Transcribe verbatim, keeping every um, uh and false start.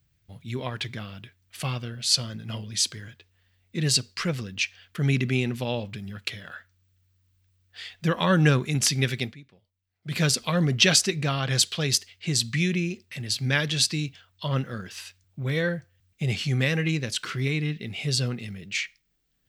you are to God, Father, Son, and Holy Spirit. It is a privilege for me to be involved in your care. There are no insignificant people, because our majestic God has placed his beauty and his majesty on earth, where? In a humanity that's created in his own image.